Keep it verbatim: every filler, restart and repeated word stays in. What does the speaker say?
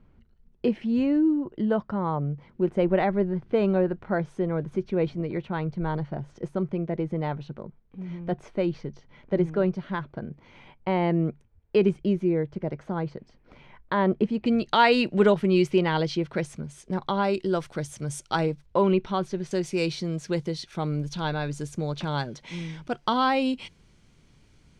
if you look on, we'll say whatever the thing or the person or the situation that you're trying to manifest is something that is inevitable, mm-hmm. that's fated, that mm-hmm. is going to happen, um, it is easier to get excited. And if you can, I would often use the analogy of Christmas. Now, I love Christmas. I've only positive associations with it from the time I was a small child. Mm. But I